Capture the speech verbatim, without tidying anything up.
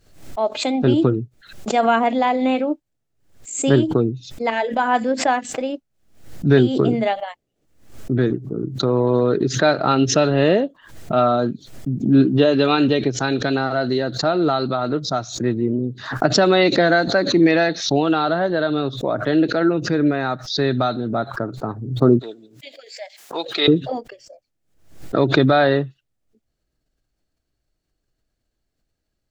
Option B बिल्कुल जवाहरलाल नेहरू, सी बिल्कुल Lal Bahadur Shastri, D बिल्कुल इंदिरा गांधी। बिल्कुल। तो इसका आंसर है अ, जय जवान जय किसान का नारा दिया था लाल बहादुर शास्त्री जी ने। अच्छा, मैं ये कह रहा था कि मेरा एक फोन आ रहा है, जरा मैं उसको अटेंड कर लूं, फिर मैं आपसे बाद में बात करता हूँ थोड़ी देर में। बिल्कुल sir. Okay. Okay sir. Okay, bye.